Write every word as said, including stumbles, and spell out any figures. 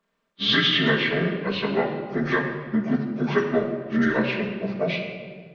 estimation, à savoir combien nous coûte concrètement l'immigration en France,